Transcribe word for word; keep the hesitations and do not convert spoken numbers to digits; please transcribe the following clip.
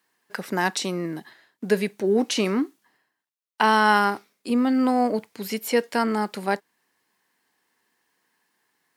някакъв начин да ви получим, а именно от позицията на това,